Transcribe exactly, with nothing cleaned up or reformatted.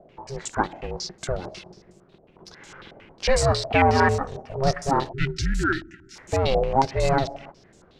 instructions to Jesus go on with the saying what he has